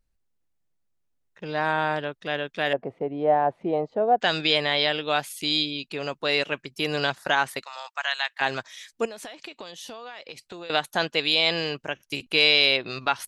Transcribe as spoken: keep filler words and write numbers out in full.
Claro, claro, claro, que sería así. En yoga también hay algo así que uno puede ir repitiendo una frase como para la calma. Bueno, sabes que con yoga estuve bastante bien, practiqué